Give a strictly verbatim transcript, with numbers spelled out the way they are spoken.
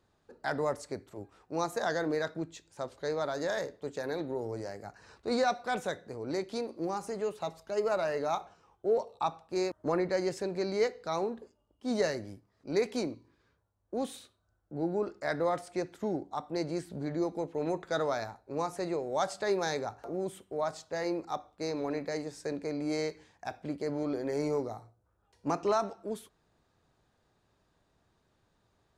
Edwards के through. वहाँ से अगर मेरा कुछ सब्सक्राइबर आ जाए तो चैनल ग्रो हो जाएगा, तो ये आप कर सकते हो। लेकिन वहाँ से जो सब्सक्राइबर आएगा वो आपके मोनेटाइजेशन के लिए काउंट की जाएगी। लेकिन उस गूगल एडवर्ड्स के थ्रू आपने जिस वीडियो को प्रमोट करवाया वहाँ से जो वॉच टाइम आएगा, उस वॉच टाइम आपके मोनेटाइजेशन के लिए एप्लीकेबल नहीं होगा। मतलब उस